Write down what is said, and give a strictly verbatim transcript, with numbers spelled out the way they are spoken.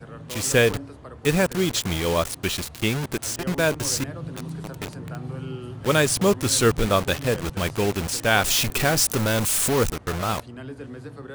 She said, "It hath reached me, O auspicious king, that Sinbad the Sea..." When I smote the serpent on the head with my golden staff, she cast the man forth of her mouth.